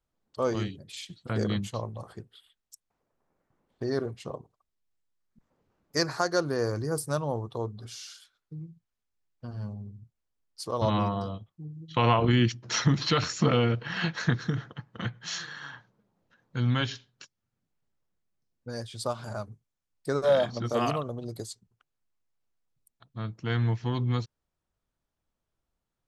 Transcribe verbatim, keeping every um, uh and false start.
طيب طيب، ماشي، خير اسألني إن انت. شاء الله، خير. خير إن شاء الله. إيه الحاجة اللي ليها أسنان وما بتعضش؟ مم. سؤال عبيط ده. اه، سؤال عبيط. شخص. المشط. ماشي صح يا عم. كده احنا ماشي متعادلين صح. ولا مين اللي كسب؟ هتلاقي المفروض مثلا